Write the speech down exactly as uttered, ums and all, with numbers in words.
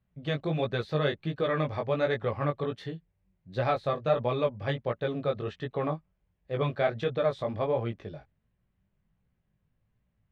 ଆଜ୍ଞାକୁ ମୋ ଦେଶର ଏକୀକରଣ ଭାବନାରେ ଗ୍ରହଣ କରୁଛି, ଯାହା ସର୍ଦ୍ଦାର ବଲ୍ଲଭଭାଇ ପଟେଲଙ୍କ ଦୃଷ୍ଟିକୋଣ ଏବଂ କାର୍ଯ୍ୟ ଦ୍ୱାରା ସମ୍ଭବ ହୋଇଥିଲା ।